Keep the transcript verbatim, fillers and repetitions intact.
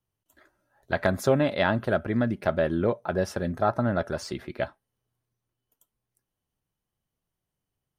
La canzone è anche la prima di Cabello ad essere entrata nella classifica.